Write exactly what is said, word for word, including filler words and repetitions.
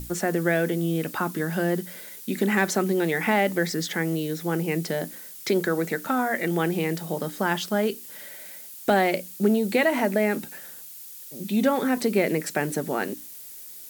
the side of the road and you need to pop your hood, you can have something on your head versus trying to use one hand to tinker with your car and one hand to hold a flashlight. But when you get a headlamp, you don't have to get an expensive one.